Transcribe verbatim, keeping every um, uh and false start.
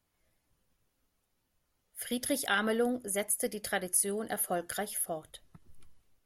Friedrich Amelung setzte die Tradition erfolgreich fort.